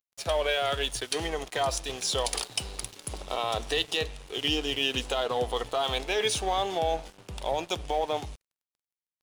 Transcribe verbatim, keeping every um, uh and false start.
how they are. It's aluminum casting, so uh, they get really really tight over time. And there is one more on the bottom